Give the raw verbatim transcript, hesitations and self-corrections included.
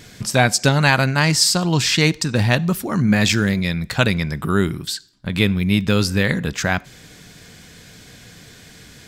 Once that's done, add a nice subtle shape to the head before measuring and cutting in the grooves. Again, we need those there to trap.